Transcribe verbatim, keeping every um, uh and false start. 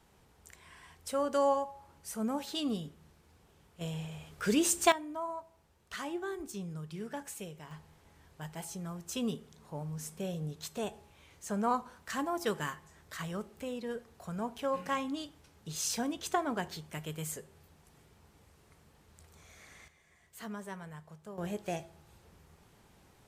ちょうどその日に、えー、クリスチャンの台湾人の留学生が私のうちにホームステイに来て、その彼女が通っているこの教会に一緒に来たのがきっかけです。さまざまなことを経て